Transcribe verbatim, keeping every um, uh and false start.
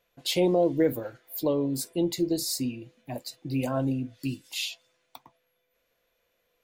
Chema River flows into the sea at Diani Beach.